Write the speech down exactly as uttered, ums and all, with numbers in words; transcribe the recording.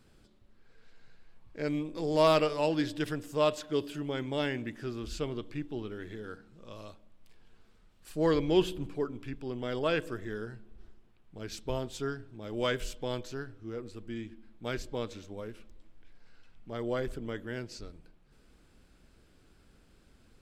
And a lot of, all these different thoughts go through my mind because of some of the people that are here. Uh, four of the most important people in my life are here. My sponsor, my wife's sponsor, who happens to be my sponsor's wife, my wife and my grandson.